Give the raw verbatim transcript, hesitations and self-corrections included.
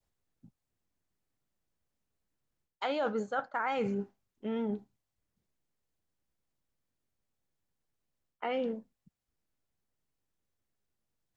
ايوه بالظبط عادي. امم. ايوه.